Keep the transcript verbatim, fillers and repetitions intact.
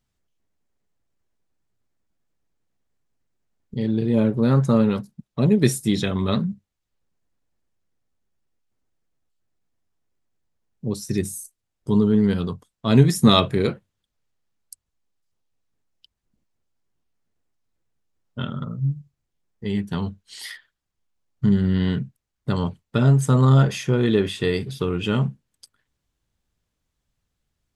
Elleri yargılayan Tanrı. Anubis diyeceğim ben. Osiris. Bunu bilmiyordum. Anubis ne yapıyor? Ha, iyi tamam. Hmm, tamam. Ben sana şöyle bir şey soracağım.